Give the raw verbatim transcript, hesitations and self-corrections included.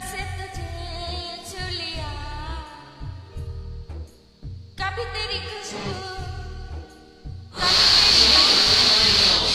से तुझे छू लिया, कभी तेरी खुशबू